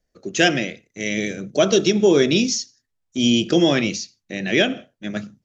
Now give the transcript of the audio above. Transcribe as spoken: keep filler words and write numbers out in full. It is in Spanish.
Escuchame, eh, ¿cuánto tiempo venís y cómo venís? ¿En avión? Me imagino.